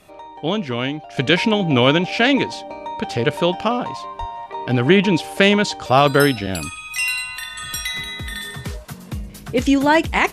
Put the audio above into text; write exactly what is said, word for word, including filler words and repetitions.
while enjoying traditional northern shangas, potato-filled pies, and the region's famous cloudberry jam. If you like